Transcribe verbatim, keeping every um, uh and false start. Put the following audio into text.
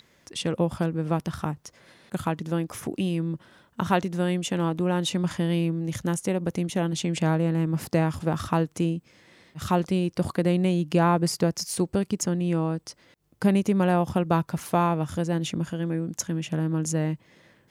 של אוכל בבת אחת. אכלתי דברים קפואים, אכלתי דברים שנועדו לאנשים אחרים, נכנסתי לבתים של אנשים שהיה לי עליהם מפתח ואכלתי, אכלתי תוך כדי נהיגה בסיטואציות סופר קיצוניות, קניתי מלא אוכל בהקפה, ואחרי זה אנשים אחרים היו צריכים לשלם על זה.